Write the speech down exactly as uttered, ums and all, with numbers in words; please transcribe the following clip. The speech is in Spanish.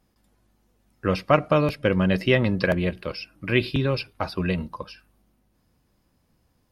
los párpados permanecían entreabiertos, rígidos, azulencos.